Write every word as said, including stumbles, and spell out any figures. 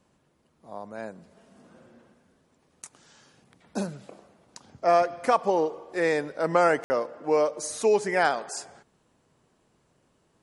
Amen. A couple in America were sorting out